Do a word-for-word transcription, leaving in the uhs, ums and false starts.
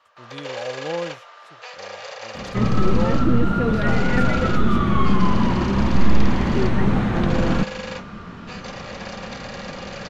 explodiu ao longe.